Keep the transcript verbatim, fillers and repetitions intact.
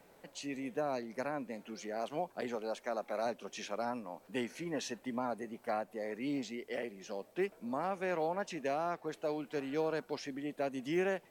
Ci ridà il grande entusiasmo. A Isola della Scala peraltro ci saranno dei fine settimana dedicati ai risi e ai risotti, ma Verona ci dà questa ulteriore possibilità di dire